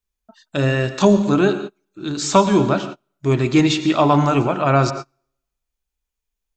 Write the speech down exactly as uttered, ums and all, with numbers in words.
e, tavukları e, salıyorlar. Böyle geniş bir alanları var. Arazi